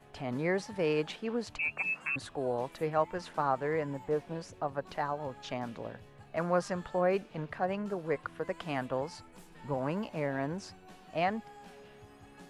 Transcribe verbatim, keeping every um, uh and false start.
Ten years of age, he was taken from school to help his father in the business of a tallow chandler and was employed in cutting the wick for the candles, going errands, and